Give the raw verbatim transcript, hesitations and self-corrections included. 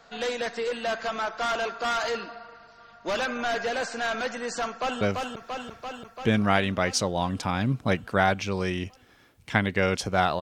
الليلة إلا كما قال القائل ولما جلسنا مجلسا طل طل طل طل. Been riding bikes a long time, like gradually kind of go to that